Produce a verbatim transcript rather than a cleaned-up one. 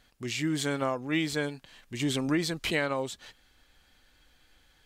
was using uh, Reason, was using Reason pianos.